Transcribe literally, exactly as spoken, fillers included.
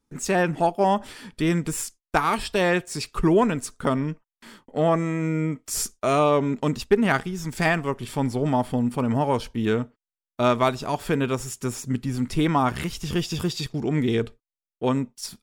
speziellen Horror, den das darstellt, sich klonen zu können. Und, ähm, und ich bin ja riesen Fan wirklich von Soma, von, von dem Horrorspiel, äh, weil ich auch finde, dass es das mit diesem Thema richtig, richtig, richtig gut umgeht. Und